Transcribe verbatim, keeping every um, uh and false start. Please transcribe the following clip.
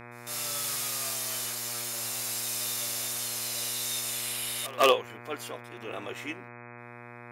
Alors, je ne vais pas le sortir de la machine.